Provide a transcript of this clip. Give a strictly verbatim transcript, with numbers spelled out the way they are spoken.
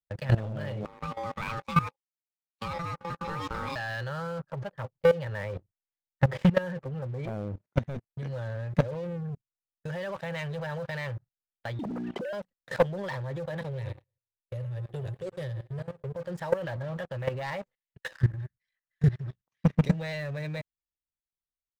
cái hành động này là nó không thích học cái ngành này, thậm chí nó cũng làm bí. Ừ. Nhưng mà kiểu tôi thấy nó có khả năng chứ không phải không có khả năng, tại vì nó không muốn làm thôi chứ không phải nó không làm. Mà tôi lần trước nha, nó cũng có tính xấu đó là nó rất là mê gái. Kiểu mê mê mê